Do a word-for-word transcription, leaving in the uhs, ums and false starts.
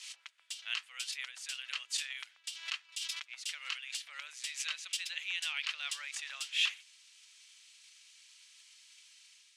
And for us here at Celador two, his current release for us is uh, something that he and I collaborated on. Shit.